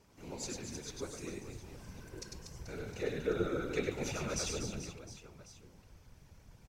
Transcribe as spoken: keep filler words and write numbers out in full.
Comment c'est exploité, euh, quelle, euh, quelle confirmation.